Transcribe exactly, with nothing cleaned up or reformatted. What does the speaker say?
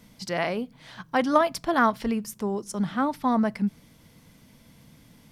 Today, I'd like to pull out Philippe's thoughts on how pharma can